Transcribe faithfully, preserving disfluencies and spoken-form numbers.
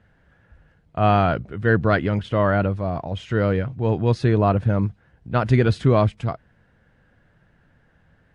Uh, a very bright young star out of uh, Australia. We'll we'll see a lot of him. Not to get us too off.